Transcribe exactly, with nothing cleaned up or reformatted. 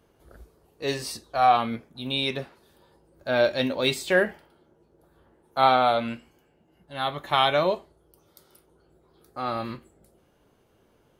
is um, you need uh, an oyster, um, an avocado, um,